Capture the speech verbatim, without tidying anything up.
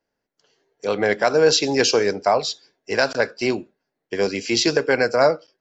El mercat de les Índies Orientals era atractiu, però difícil de penetrar